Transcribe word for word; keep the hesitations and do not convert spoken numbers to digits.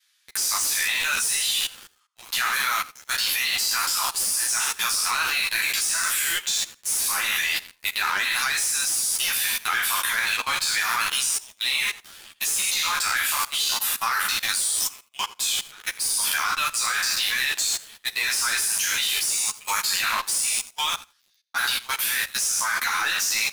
aktuell sich und ja, über die Welt da draußen in Sachen Personal reden, da gibt es ja gefühlt zwei Welten. In der einen heißt es, wir finden einfach keine Leute, wir haben ein Riesenproblem. Es gibt die Leute einfach nicht auf dem Markt, die wir suchen. Und dann gibt es auf der anderen Seite die Welt, in der es heißt, natürlich gibt es die guten Leute, ja, ob sie nur an die guten Verhältnisse beim Gehalt sehen